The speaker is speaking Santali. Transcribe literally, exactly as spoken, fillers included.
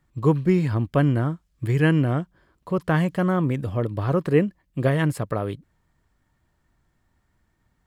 ᱜᱩᱵᱵᱤ ᱦᱟᱢᱯᱟᱱᱱᱟ ᱵᱷᱤᱨᱟᱱᱱᱟ ᱠᱚ ᱛᱟᱦᱮᱸ ᱠᱟᱱᱟ ᱢᱤᱫᱦᱚᱲ ᱵᱷᱟᱨᱚᱛ ᱨᱮᱱ ᱜᱟᱭᱟᱱ ᱥᱟᱯᱲᱟᱣᱤᱡ ᱾